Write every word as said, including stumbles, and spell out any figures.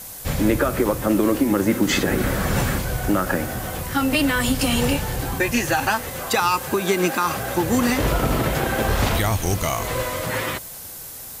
निकाह के वक्त हम दोनों की मर्जी पूछी जाएगी, ना कहेंगे। हम भी ना ही कहेंगे। बेटी ज़हरा, क्या आपको ये निकाह कबूल है? क्या होगा?